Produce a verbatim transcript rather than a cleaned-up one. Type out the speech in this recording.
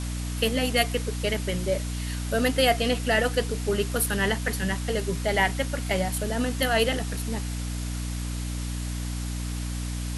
qué es la idea que tú quieres vender. Obviamente ya tienes claro que tu público son a las personas que les gusta el arte, porque allá solamente va a ir a las personas